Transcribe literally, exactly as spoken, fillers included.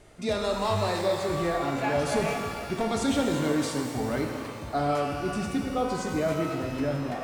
Diana Mama is also here as well. So the conversation is very simple, right? Um, it is typical to see the average Nigerian